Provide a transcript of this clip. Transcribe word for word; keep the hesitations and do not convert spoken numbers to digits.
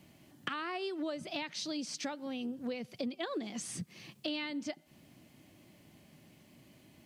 I was actually struggling with an illness, and